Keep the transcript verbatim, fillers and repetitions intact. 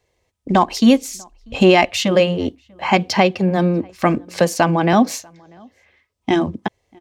not his. He actually had taken them from for someone else. Now,